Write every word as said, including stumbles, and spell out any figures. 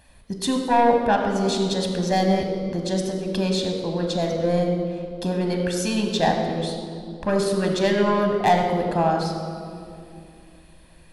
The twofold proposition just presented, the justification for which has been given in preceding chapters, points to a general and adequate cause.